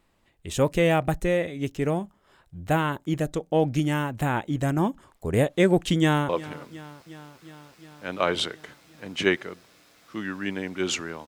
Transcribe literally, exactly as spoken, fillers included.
icoke yambate gikiro thaa ithatũ o nginya thaa ithano kuria igukinya. And Isaac and Jacob, who you renamed Israel.